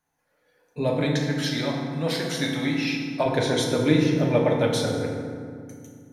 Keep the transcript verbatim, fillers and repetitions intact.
La preinscripció no substituïx el que s'establix en l'apartat següent.